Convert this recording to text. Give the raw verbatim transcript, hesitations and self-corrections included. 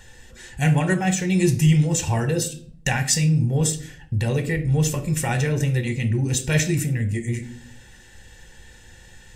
And Wonder Max training is the most hardest, taxing, most delicate, most fucking fragile thing that you can do, especially if you're